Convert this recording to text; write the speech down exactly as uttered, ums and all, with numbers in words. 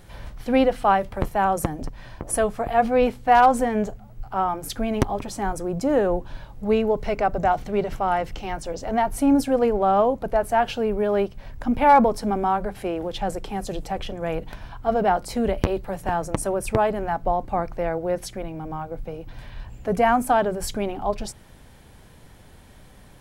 three to five per thousand. So for every thousand um, screening ultrasounds we do, we will pick up about three to five cancers. And that seems really low, but that's actually really comparable to mammography, which has a cancer detection rate of about two to eight per thousand. So it's right in that ballpark there with screening mammography. The downside of the screening ultrasound